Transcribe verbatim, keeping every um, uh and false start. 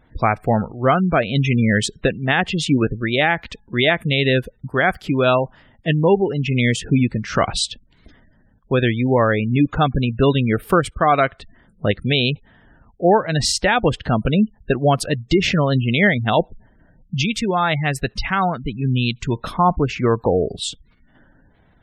platform run by engineers that matches you with React, React Native, GraphQL, and mobile engineers who you can trust. Whether you are a new company building your first product, like me, or an established company that wants additional engineering help, G two I has the talent that you need to accomplish your goals.